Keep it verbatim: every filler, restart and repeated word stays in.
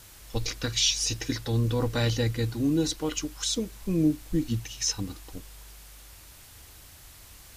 худалдагч сэтгэл дундуур байлаа гээд үүнээс болж үхсэн хүн үгүй гэдгийг санагдав.